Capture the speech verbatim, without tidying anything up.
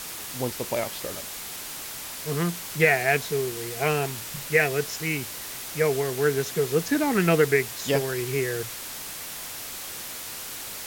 once the playoffs start up. Mm-hmm. Yeah, absolutely. Um, yeah, let's see, yo, where where this goes. Let's hit on another big story yeah. here.